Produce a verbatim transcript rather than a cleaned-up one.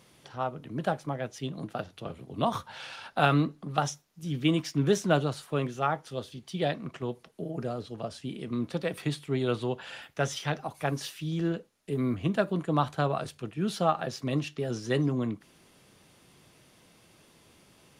habe, dem Mittagsmagazin und weiß der Teufel wo noch. Ähm, was die wenigsten wissen, also du hast vorhin gesagt, sowas wie Tigerentenclub oder sowas wie eben Z D F History oder so, dass ich halt auch ganz viel im Hintergrund gemacht habe als Producer, als Mensch, der Sendungen